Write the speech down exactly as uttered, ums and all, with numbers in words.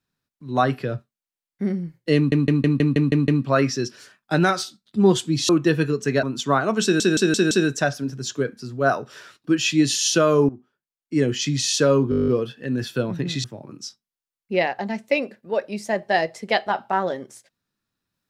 Leica mm. in, in, in, in, in, in places. And that must be so difficult to get right. And obviously, this is a testament to the script as well. But she is so, you know, she's so good in this film. I think mm-hmm. she's performance. Yeah, and I think what you said there, to get that balance,